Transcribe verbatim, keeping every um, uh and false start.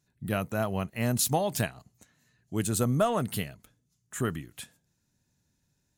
got that one. And Small Town, which is a Mellencamp tribute.